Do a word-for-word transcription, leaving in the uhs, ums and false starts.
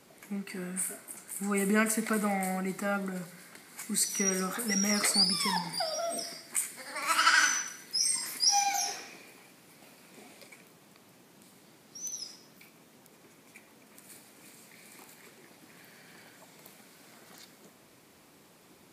Donc euh, vous voyez bien que c'est pas dans l'étable où ce que leur, les mères sont habituellement.